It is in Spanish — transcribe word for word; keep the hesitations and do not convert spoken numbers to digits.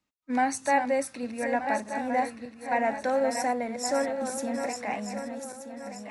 Más tarde escribió la partida "Para todos sale el sol y siempre caín".